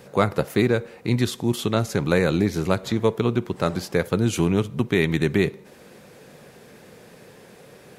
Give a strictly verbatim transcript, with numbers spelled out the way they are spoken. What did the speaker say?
quarta-feira, em discurso na Assembleia Legislativa pelo deputado Stephanie Júnior, do P M D B.